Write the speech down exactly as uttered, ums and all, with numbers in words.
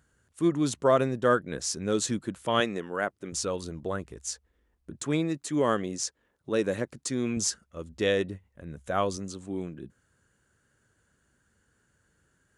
Food was brought in the darkness, and those who could find them wrapped themselves in blankets. Between the two armies lay the hecatombs of dead and the thousands of wounded.